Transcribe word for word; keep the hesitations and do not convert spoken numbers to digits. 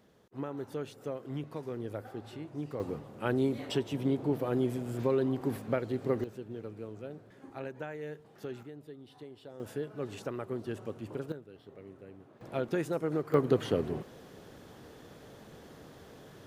Mamy coś, co nikogo nie zachwyci, nikogo. Ani przeciwników, ani zwolenników bardziej progresywnych rozwiązań, ale daje coś więcej niż cień szansy. No gdzieś tam na końcu jest podpis prezydenta, jeszcze pamiętajmy. Ale to jest na pewno krok do przodu.